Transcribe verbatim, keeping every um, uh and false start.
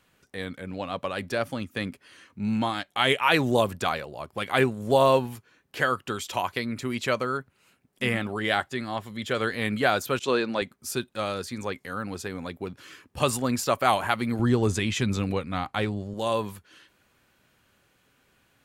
and and whatnot. But I definitely think my I I love dialogue. Like I love characters talking to each other and reacting off of each other. And yeah, especially in like uh, scenes like Aaron was saying, like with puzzling stuff out, having realizations and whatnot. I love